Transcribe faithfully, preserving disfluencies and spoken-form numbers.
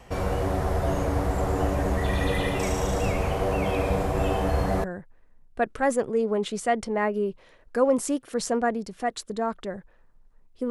But presently when she said to Maggie, "Go and seek for somebody to fetch the doctor," he